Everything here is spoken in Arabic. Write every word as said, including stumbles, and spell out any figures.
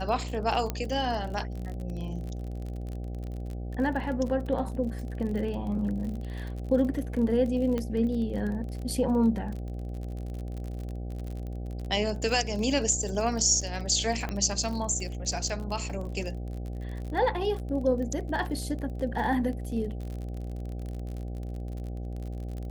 بحر بقى وكده لا يعني. انا بحب برضو اخرج في اسكندريه، يعني خروجة اسكندريه دي بالنسبه لي آه، شيء ممتع. ايوه بتبقى جميلة، بس اللي هو مش مش رايح، مش عشان مصيف، مش عشان بحر وكده. لا لا، هي خروجه وبالذات بقى في الشتاء بتبقى اهدى كتير.